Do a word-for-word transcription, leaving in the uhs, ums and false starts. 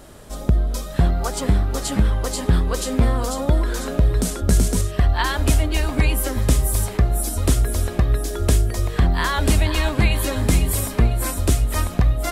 What you, what you, what you, what you know? I'm giving you reasons. I'm giving you